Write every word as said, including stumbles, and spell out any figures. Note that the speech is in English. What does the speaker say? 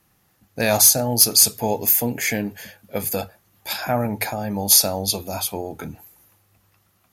They are cells that support the function of the parenchymal cells of that organ.